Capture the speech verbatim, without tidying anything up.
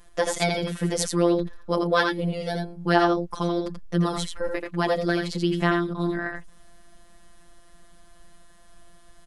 Thus ended for this world what one who knew them well called the most perfect wedded life to be found on earth.